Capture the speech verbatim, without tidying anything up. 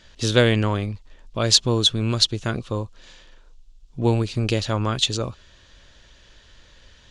It's very annoying, but I suppose we must be thankful when we can get our matches off.